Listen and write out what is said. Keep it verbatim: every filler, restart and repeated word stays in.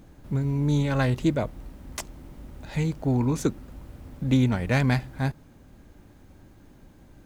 มึงมีอะไรที่แบบให้กูรู้สึกดีหน่อยได้ไหมฮะ